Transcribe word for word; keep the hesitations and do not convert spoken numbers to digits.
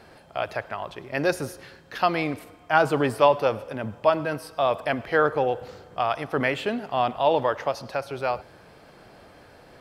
uh, technology. And this is coming as a result of an abundance of empirical uh, information on all of our trusted testers out there.